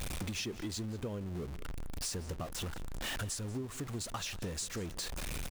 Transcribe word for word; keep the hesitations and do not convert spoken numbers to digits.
"Bishop is in the dining room," said the butler, and Sir Wilfrid was ushered there straight.